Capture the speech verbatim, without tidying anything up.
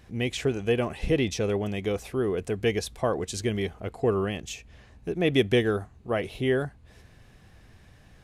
make sure that they don't hit each other when they go through at their biggest part, which is going to be a quarter inch. It may be a bigger right here.